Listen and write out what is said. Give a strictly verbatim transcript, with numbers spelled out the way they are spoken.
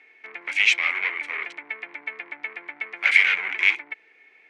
مفيش معلومة بتورطه. عارفين هنقول ايه؟